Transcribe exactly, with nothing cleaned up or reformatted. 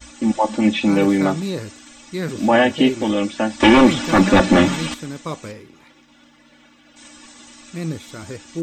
matın içinde uyumak. Bayağı keyif alıyorum. Sen seviyor musun takla atmayı? Mennessään he